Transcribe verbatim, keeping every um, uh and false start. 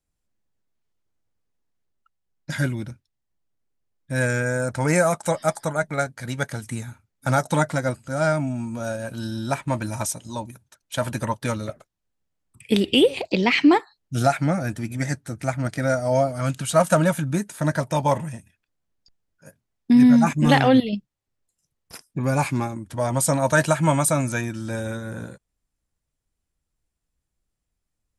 حلو ده. آه طب ايه اكتر اكتر اكله غريبه اكلتيها؟ انا اكتر اكله اكلتها م- آه، اللحمه بالعسل الابيض. مش عارف انت جربتيها ولا لا. الايه؟ اللحمه؟ اللحمه انت بتجيبي حته لحمه كده، او, أو انت مش عارف تعمليها في البيت، فانا اكلتها بره يعني. بيبقى امم لا، لحمه. قولي. بيبقى لحمه، بتبقى مثلا قطعه لحمه مثلا زي ال